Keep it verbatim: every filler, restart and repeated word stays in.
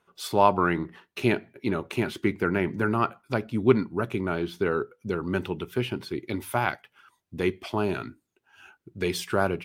slobbering, can't, you know, can't speak their name. They're not like, you wouldn't recognize their, their mental deficiency. In fact, they plan, they strategize,